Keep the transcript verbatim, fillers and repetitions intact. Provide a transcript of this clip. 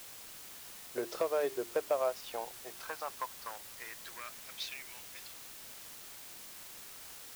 Le travail de préparation est très important et doit absolument être fait.